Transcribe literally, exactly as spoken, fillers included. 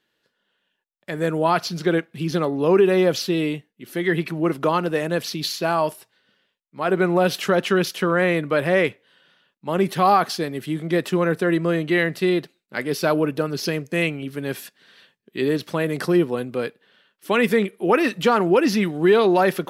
And then Watson's going to, he's in a loaded A F C. You figure he could, would have gone to the N F C South. Might have been less treacherous terrain, but hey, money talks. And if you can get two hundred thirty million dollars guaranteed, I guess I would have done the same thing, even if it is playing in Cleveland. But funny thing, what is, John, what is the real life,